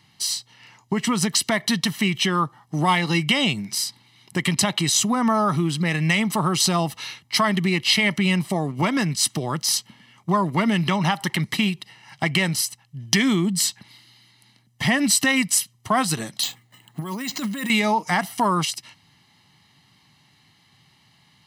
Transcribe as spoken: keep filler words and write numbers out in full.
which was expected to feature Riley Gaines, the Kentucky swimmer who's made a name for herself trying to be a champion for women's sports, where women don't have to compete against dudes. Penn State's president released a video at first